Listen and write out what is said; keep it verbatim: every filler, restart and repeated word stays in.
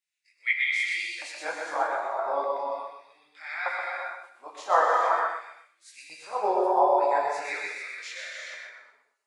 We may see this just driving along the path. Look sharp. See trouble following at his heels.